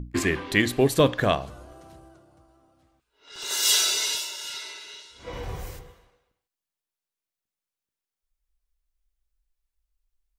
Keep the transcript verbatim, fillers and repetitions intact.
Visit T Sports dot com.